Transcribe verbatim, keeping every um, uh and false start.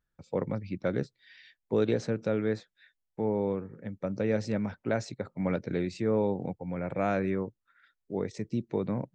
plataformas digitales, podría ser tal vez por en pantallas ya más clásicas como la televisión o como la radio o este tipo, ¿no?